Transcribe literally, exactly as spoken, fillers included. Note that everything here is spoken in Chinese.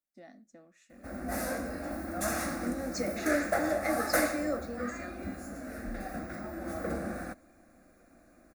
卷就是。嗯，卷寿司，哎，我确实也有这个想法。